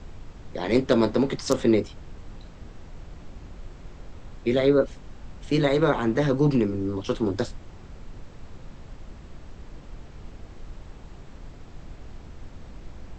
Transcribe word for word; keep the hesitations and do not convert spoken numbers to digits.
يعني انت ما انت ممكن تصرف في النادي. في لعيبه في لعيبه عندها جبن من ماتشات المنتخب.